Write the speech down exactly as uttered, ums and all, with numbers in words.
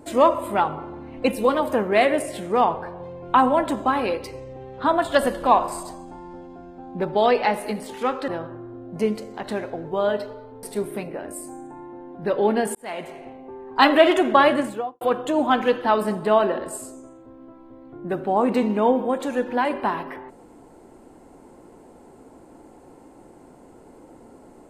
Rock from? It's one of the rarest rock. I want to buy it. How much does it cost? The boy, as instructed, didn't utter a word with his two fingers. The owner said, I'm ready to buy this rock for two hundred thousand dollars. The boy didn't know what to reply back.